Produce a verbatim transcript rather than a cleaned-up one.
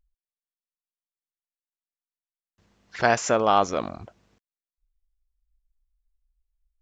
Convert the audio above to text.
Faisal Azam